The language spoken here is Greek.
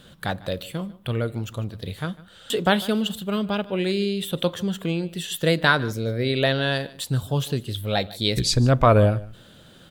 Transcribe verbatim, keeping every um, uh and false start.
κάτι τέτοιο. Το λέω και μου σκόνεται τρίχα. Υπάρχει όμως αυτό το πράγμα πάρα πολύ στο toxic masculinity στους straight άντρες. Δηλαδή λένε συνεχώς τέτοιες βλακίες. Σε μια παρέα